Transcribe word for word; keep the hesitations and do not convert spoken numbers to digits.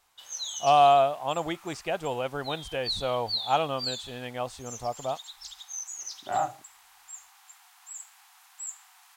Uh, on a weekly schedule every Wednesday. So I don't know, Mitch, anything else you want to talk about? Nah.